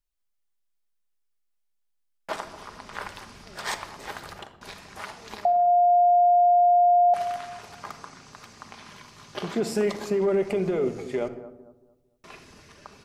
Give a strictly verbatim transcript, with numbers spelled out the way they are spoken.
Just see, see what it can do, Jim.